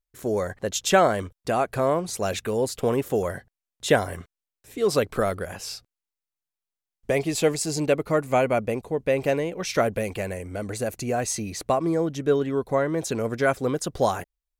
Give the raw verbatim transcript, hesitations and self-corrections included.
four. That's chime.com slash goals 24. Chime. Feels like progress. Banking services and debit card provided by Bancorp Bank N A or Stride Bank N A. Members F D I C. Spot me eligibility requirements and overdraft limits apply.